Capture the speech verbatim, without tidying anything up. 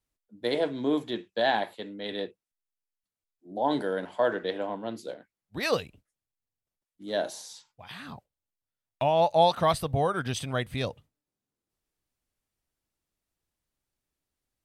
they have moved it back and made it longer and harder to hit home runs there. Really? Yes. Wow. All all across the board or just in right field?